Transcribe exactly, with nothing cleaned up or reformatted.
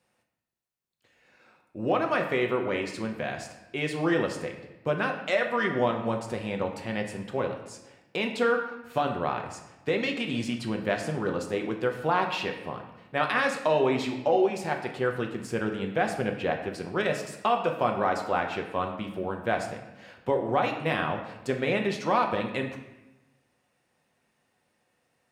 One of my favorite ways to invest is real estate, but not everyone wants to handle tenants and toilets. Enter Fundrise. They make it easy to invest in real estate with their flagship fund. Now, as always, you always have to carefully consider the investment objectives and risks of the Fundrise flagship fund before investing. But right now, demand is dropping and